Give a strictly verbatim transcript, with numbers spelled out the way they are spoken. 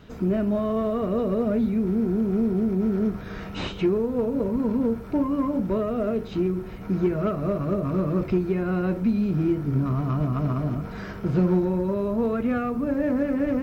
Не маю, що побачив, як я бідна, з горя